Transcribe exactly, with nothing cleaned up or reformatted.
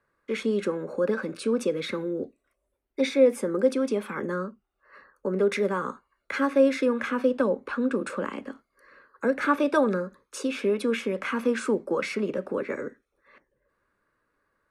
这是一种活得很纠结的生物。那是怎么个纠结法呢？我们都知道，咖啡是用咖啡豆烹煮出来的，而咖啡豆呢，其实就是咖啡树果实里的果仁儿。